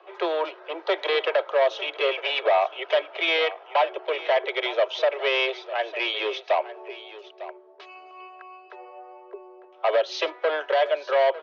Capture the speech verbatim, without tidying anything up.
tool integrated across Retail Viva, you can create multiple categories of surveys and reuse them. Our simple drag and drop